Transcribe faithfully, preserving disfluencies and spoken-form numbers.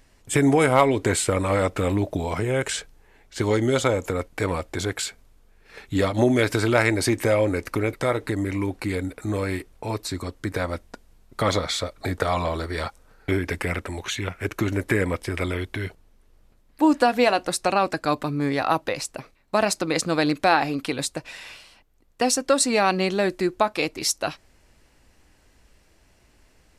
Sen voi halutessaan ajatella lukuohjeeksi. Se voi myös ajatella temaattiseksi. Ja mun mielestä se lähinnä sitä on, että kun ne tarkemmin lukien noi otsikot pitävät kasassa niitä alla olevia lyhyitä kertomuksia. Että kyllä ne teemat sieltä löytyy. Puhutaan vielä tuosta Rautakaupan myyjä Apesta, Varastomies-novellin päähenkilöstä. Tässä tosiaan niin löytyy paketista